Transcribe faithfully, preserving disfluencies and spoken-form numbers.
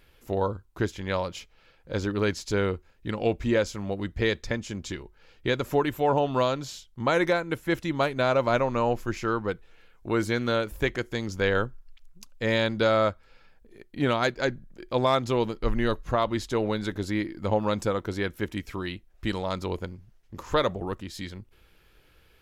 for Christian Yelich as it relates to, you know, O P S and what we pay attention to. He had the forty-four home runs, might have gotten to fifty, might not have, I don't know for sure, but was in the thick of things there. And, uh, you know, I, I Alonso of New York probably still wins it because he the home run title because he had fifty-three. Pete Alonso with an incredible rookie season.